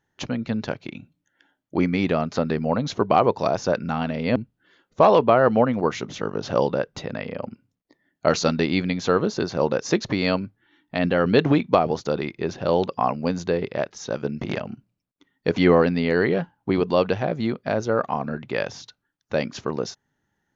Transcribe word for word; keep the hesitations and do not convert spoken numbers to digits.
Richmond, Kentucky. We meet on Sunday mornings for Bible class at nine a.m., followed by our morning worship service held at ten a.m. Our Sunday evening service is held at six p.m., and our midweek Bible study is held on Wednesday at seven p.m. If you are in the area, we would love to have you as our honored guest. Thanks for listening.